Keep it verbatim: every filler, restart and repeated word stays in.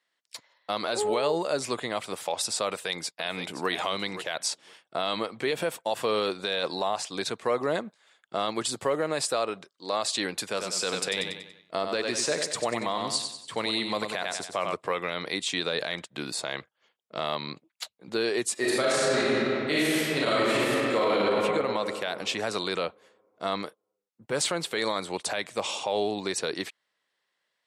Um, as well as looking after the foster side of things and rehoming cats, um, B F F offer their Last Litter program, um, which is a program they started last year in two thousand seventeen. Uh, they dissect twenty mums, twenty mother cats as part of the program. Each year they aim to do the same. Um, the it's it's basically if you know if you've got a, if you've got a mother cat and she has a litter, um, Best Friends Felines will take the whole litter if